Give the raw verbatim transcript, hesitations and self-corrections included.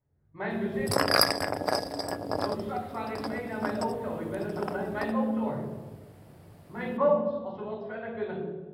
Mijn bezit. Oh, straks vaar ik mee naar mijn auto. Ik ben er zo blij. Mijn motor. Mijn boot, als we wat verder kunnen.